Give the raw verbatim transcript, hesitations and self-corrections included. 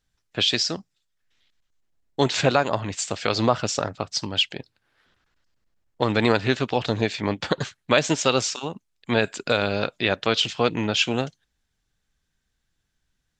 Verstehst du? Und verlang auch nichts dafür. Also mach es einfach zum Beispiel. Und wenn jemand Hilfe braucht, dann hilf ihm. Und meistens war das so mit äh, ja, deutschen Freunden in der Schule.